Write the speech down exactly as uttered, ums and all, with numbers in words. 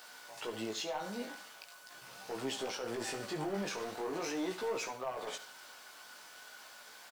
Ho dieci anni, ho visto un servizio in tv, mi sono incuriosito e sono andato